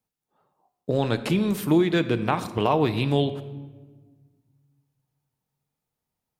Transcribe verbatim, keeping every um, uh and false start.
Oan 'e kiemen floeide de nachtblauwe himel.